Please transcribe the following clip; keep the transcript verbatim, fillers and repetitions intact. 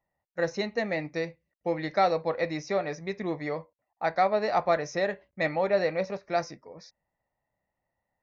Recientemente, publicado por Ediciones Vitruvio, acaba de aparecer Memoria de nuestros clásicos.